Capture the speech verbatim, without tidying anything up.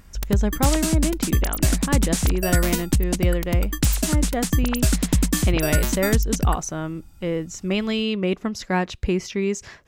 It's because I probably ran into you down there. Hi, Jessie, that I ran into the other day. Hi, Jessie. Anyway, Sarah's is awesome. It's mainly made from scratch pastries.